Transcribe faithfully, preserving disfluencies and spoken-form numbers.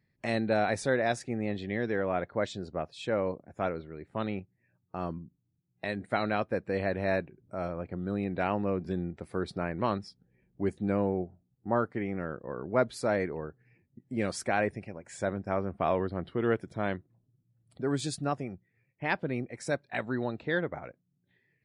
And uh, I started asking the engineer there a lot of questions about the show. I thought it was really funny. Um, and found out that they had had uh, like a million downloads in the first nine months with no marketing or, or website or, you know, Scott, I think, had like seven thousand followers on Twitter at the time. There was just nothing happening except everyone cared about it.